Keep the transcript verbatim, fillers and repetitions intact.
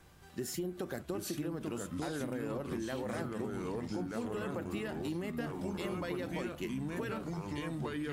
de ciento catorce kilómetros alrededor del lago Ranco, con punto de partida y meta en Bahía Coique. Fueron